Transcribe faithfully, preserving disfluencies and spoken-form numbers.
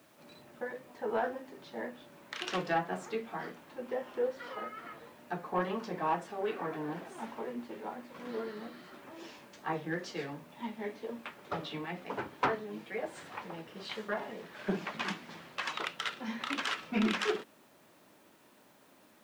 For to love and to cherish. Till death us do part. Till death do us part. According to God's holy ordinance. According to God's holy ordinance. I hereto. I hereto. Pledge you my faith. Demetrius, make kiss your bride.